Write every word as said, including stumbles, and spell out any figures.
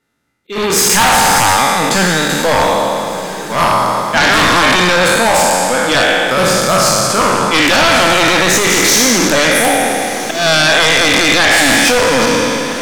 It was Casper turning the ball. Wow. I know, I didn't know that's possible, but yeah. That's, that's terrible. It does, I mean, they say it's extremely painful. Uh, it, it, it actually shows